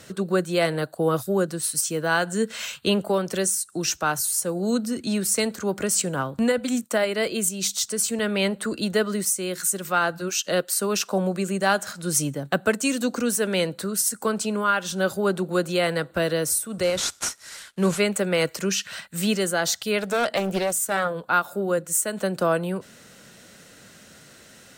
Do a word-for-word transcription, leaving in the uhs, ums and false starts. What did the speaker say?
do Guadiana com a Rua da Sociedade encontra-se o Espaço Saúde e o Centro Operacional. Na bilheteira existe estacionamento e W C reservados a pessoas com mobilidade reduzida. A partir do cruzamento, se continuares na Rua do Guadiana para sudeste, noventa metros, viras à esquerda em direção à Rua de Santo António.